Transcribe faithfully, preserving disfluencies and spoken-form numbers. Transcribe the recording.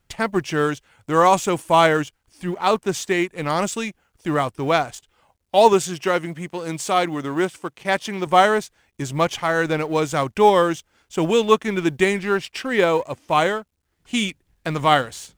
temperatures, there are also fires throughout the state and honestly throughout the West. All this is driving people inside where the risk for catching the virus is much higher than it was outdoors. So we'll look into the dangerous trio of fire, heat, and the virus.